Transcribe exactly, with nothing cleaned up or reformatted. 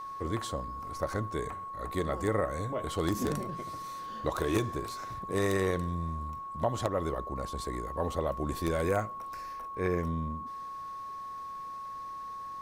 Los Dixon, esta gente, aquí en la Tierra, ¿eh? Bueno. Eso dicen los creyentes. Eh, vamos a hablar de vacunas enseguida, vamos a la publicidad ya. Eh,